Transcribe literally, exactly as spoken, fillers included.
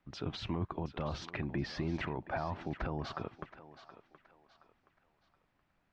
Clouds of smoke or dust can be seen through a powerful telescope.